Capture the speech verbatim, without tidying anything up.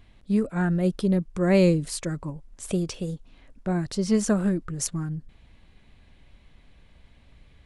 "You are making a brave struggle," said he, "but it is a hopeless one."